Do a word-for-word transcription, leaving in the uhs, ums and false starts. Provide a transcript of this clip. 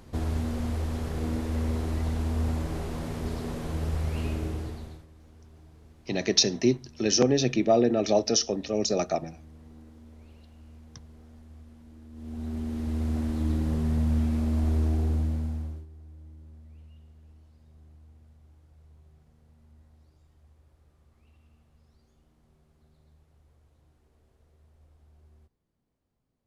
En aquest sentit, les zones equivalen als altres controls de la càmera.